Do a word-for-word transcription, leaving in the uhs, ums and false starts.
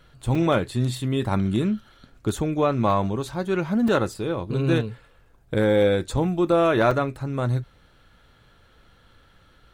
정말 진심이 담긴 그 송구한 마음으로 사죄를 하는 줄 알았어요. 그런데 음. 에, 전부 다 야당 탓만 했고